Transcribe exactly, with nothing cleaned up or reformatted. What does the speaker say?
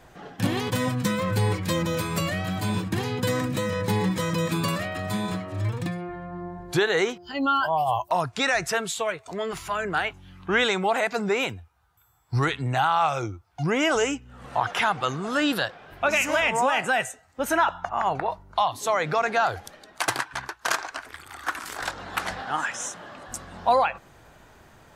Did he? Hey, Mark. Oh, oh, g'day, Tim. Sorry, I'm on the phone, mate. Really, and what happened then? Re no. Really? I can't believe it. Okay, lads, right? lads, lads, listen up. Oh, what? Oh, sorry, gotta go. Nice. All right.